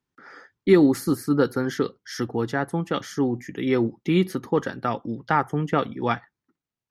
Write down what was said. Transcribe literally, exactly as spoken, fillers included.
业务四司的增设，使国家宗教事务局的业务第一次拓展到五大宗教以外。